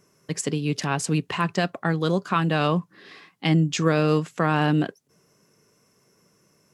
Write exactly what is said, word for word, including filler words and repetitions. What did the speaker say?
Lake City, Utah. So we packed up our little condo and drove from